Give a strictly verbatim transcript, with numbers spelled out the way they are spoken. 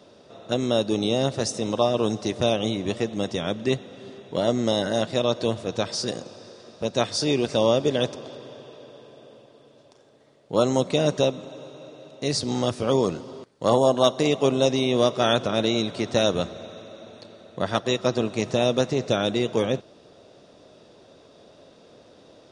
أما دنياه فاستمرار انتفاعه بخدمة عبده، وأما آخرته فتحصيل, فتحصيل ثواب العتق. والمكاتب اسم مفعول، وهو الرقيق الذي وقعت عليه الكتابة، وحقيقة الكتابة تعليق عتق